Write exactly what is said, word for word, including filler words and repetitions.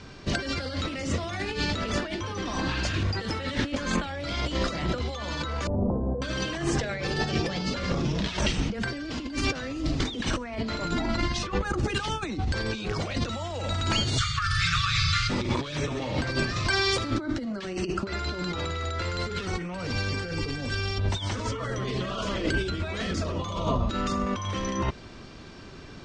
The Filipino story, ikwento mo. The Filipino story, ikwento mo. Filipino story, ikwento mo. The Filipino story, ikwento mo. Super Pinoy, ikwento mo. Ikwento mo. Super Pinoy, ikwento mo. Super Pinoy, ikwento mo. Super Pinoy, ikwento mo.